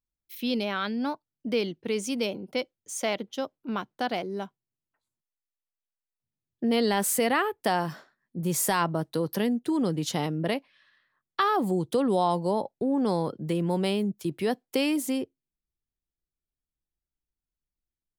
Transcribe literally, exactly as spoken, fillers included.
Fine anno del presidente Sergio Mattarella. Nella serata di sabato trentuno dicembre ha avuto luogo uno dei momenti più attesi